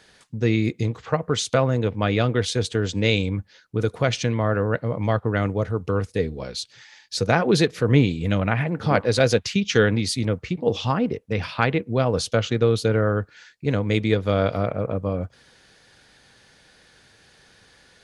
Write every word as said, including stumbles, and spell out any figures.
the improper spelling of my younger sister's name with a question mark, mark around what her birthday was. So that was it for me, you know, and I hadn't caught as, as a teacher, and these, you know, people hide it. They hide it well, especially those that are, you know, maybe of a, of a,